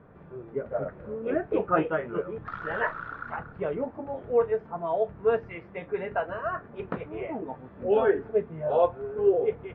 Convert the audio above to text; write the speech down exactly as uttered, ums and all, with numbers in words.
いや、普通のやつを買いたいのよ。さっきはよくも俺様を無視してくれたな。おい、あっそう。